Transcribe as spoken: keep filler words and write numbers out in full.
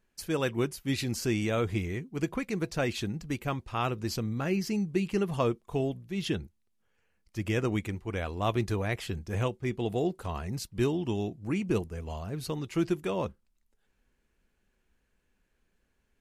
It's Phil Edwards, Vision C E O here, with a quick invitation to become part of this amazing beacon of hope called Vision. Together we can put our love into action to help people of all kinds build or rebuild their lives on the truth of God.